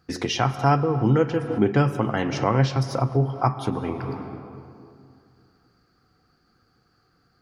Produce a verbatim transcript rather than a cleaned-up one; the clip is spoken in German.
es geschafft habe, hunderte Mütter von einem Schwangerschaftsabbruch abzubringen.